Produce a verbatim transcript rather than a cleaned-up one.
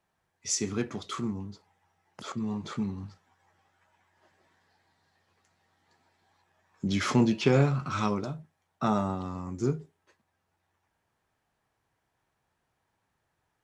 Et c'est vrai pour tout le monde. Tout le monde, tout le monde. Du fond du cœur, Raola. Un, deux.